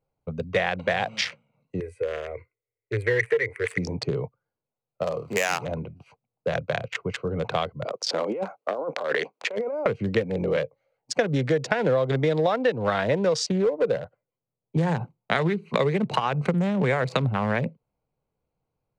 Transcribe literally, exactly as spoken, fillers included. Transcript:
of the dad batch is uh, is very fitting for season two of yeah. the end of Bad Batch, which we're going to talk about. So yeah, Armor Party. Check it out if you're getting into it. It's going to be a good time. They're all going to be in London, Ryan. They'll see you over there. Yeah. Are we Are we going to pod from there? We are somehow, right?